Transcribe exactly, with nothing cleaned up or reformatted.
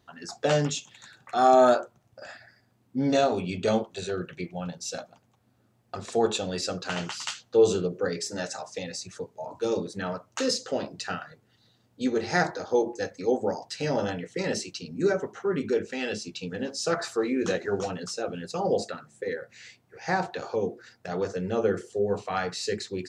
on his bench. Uh, no, you don't deserve to be one and seven. Unfortunately, sometimes those are the breaks, and that's how fantasy football goes. Now, at this point in time, you would have to hope that the overall talent on your fantasy team, you have a pretty good fantasy team, and it sucks for you that you're one and seven. It's almost unfair. You have to hope that with another four, five, six weeks